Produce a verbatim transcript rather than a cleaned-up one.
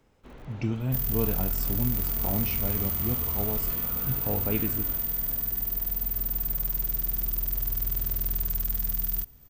Dürre wurde als Sohn des Braunschweiger Bierbrauers und Brauereibesitzers